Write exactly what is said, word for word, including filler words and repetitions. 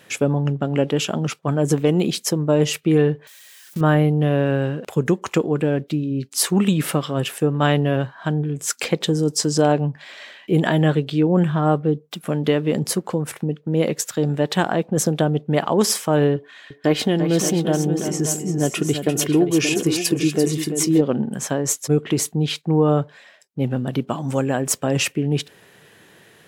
Schwemmung in Bangladesch angesprochen. Also wenn ich zum Beispiel meine Produkte oder die Zulieferer für meine Handelskette sozusagen in einer Region habe, von der wir in Zukunft mit mehr extremen Wetterereignissen und damit mehr Ausfall rechnen müssen, dann ist es natürlich ganz logisch, sich zu diversifizieren. Das heißt, möglichst nicht nur, nehmen wir mal die Baumwolle als Beispiel, nicht